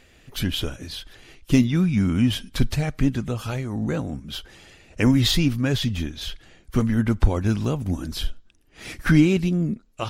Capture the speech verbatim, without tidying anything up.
exercise can you use to tap into the higher realms and receive messages from your departed loved ones? Creating a